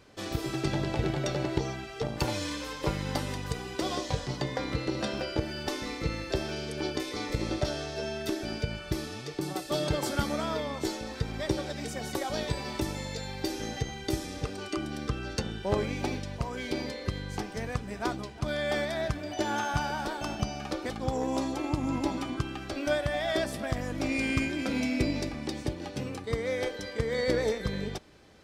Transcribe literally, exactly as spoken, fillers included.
Hoy, hoy, sin querer me he dado cuenta que tú no eres feliz, que, que